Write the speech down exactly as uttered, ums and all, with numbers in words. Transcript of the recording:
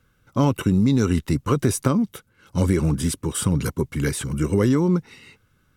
entre une minorité protestante, environ dix pour cent de la population du royaume,